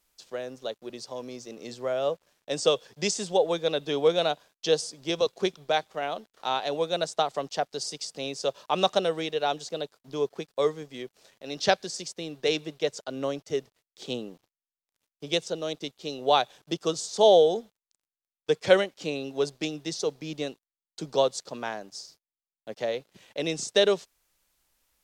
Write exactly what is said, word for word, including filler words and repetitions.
friends, like with his homies in Israel. And so this is what we're going to do. We're going to just give a quick background, uh, and we're going to start from chapter sixteen. So I'm not going to read it. I'm just going to do a quick overview. And in chapter sixteen, David gets anointed king. He gets anointed king. Why? Because Saul, the current king, was being disobedient to God's commands. Okay? And instead of